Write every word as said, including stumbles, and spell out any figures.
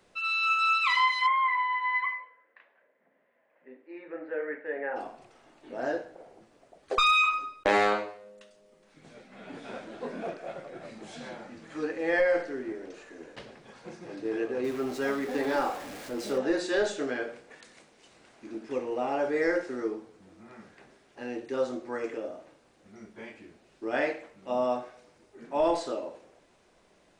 It evens everything out, right? You put air through your instrument, and then it evens everything out. And so this instrument, you can put a lot of air through, and it doesn't break up. Thank you. Right? Uh, also,